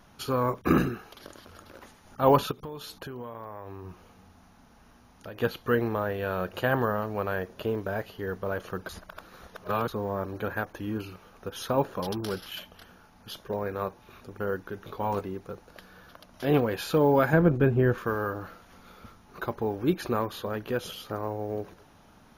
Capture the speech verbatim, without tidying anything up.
So I was supposed to, um, I guess, bring my uh, camera when I came back here, but I forgot. Uh, so I'm gonna have to use the cell phone, which is probably not a very good quality. But anyway, so I haven't been here for a couple of weeks now, so I guess I'll